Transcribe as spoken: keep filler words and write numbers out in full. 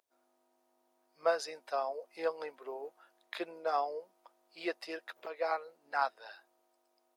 Mas então ele lembrou que não ia ter que pagar nada.